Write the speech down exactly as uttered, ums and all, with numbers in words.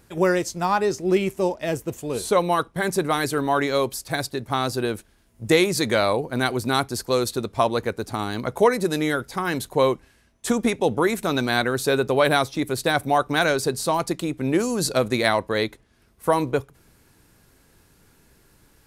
where it's not as lethal as the flu. So Mark, Pence advisor Marty Opes tested positive days ago, and that was not disclosed to the public at the time. According to the New York Times, quote, two people briefed on the matter said that the White House Chief of Staff, Mark Meadows, had sought to keep news of the outbreak from